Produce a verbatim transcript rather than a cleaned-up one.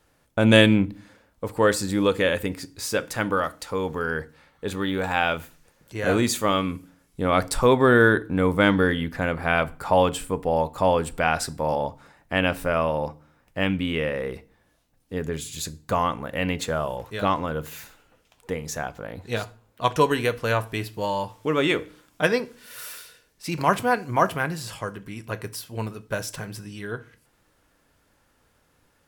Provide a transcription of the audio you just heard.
And then, of course, as you look at, I think September, October is where you have, yeah. at least from, you know, October, November, you kind of have college football, college basketball, N F L, N B A. Yeah, there's just a gauntlet, N H L, yeah. gauntlet of things happening. Yeah. October, you get playoff baseball. What about you? I think, see, March Mad- March Madness is hard to beat. Like, it's one of the best times of the year.